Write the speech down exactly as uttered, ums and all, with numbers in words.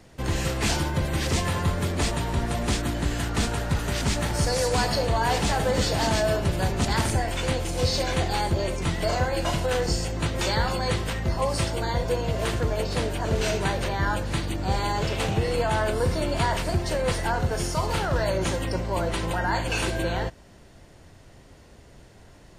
So you're watching live coverage of the NASA Phoenix mission and its very first downlink post-landing information coming in right now. And we are looking at pictures of the solar arrays deployed from what I can see, Dan.